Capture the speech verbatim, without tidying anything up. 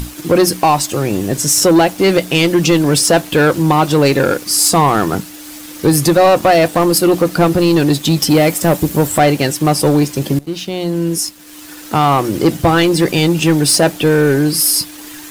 What is ostarine? It's a selective androgen receptor modulator, SARM. It was developed by a pharmaceutical company known as G T X to help people fight against muscle wasting conditions. Um, it binds your androgen receptors.